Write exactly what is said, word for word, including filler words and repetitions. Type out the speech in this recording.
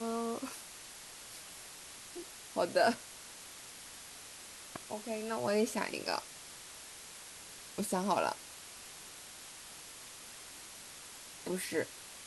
嗯，好的，OK，那我也想一个，我想好了，不是，